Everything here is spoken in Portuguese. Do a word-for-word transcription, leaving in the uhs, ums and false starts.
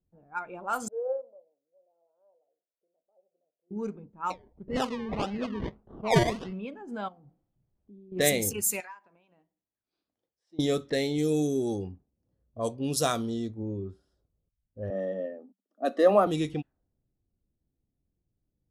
Elas amam turma e tal. Tem alguns amigos fora de Minas, não? E tem. Será também, né? Sim, eu tenho alguns amigos. É, até uma amiga que